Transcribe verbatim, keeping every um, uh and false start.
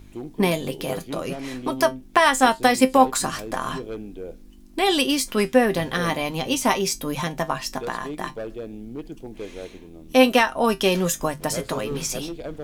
Nelli kertoi, mutta pää saattaisi poksahtaa. Nelli istui pöydän ääreen ja isä istui häntä vastapäätä. Enkä oikein usko, että se toimisi.